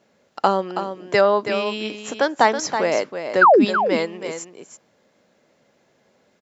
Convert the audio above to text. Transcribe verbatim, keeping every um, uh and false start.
um, um there will be certain times where the green man is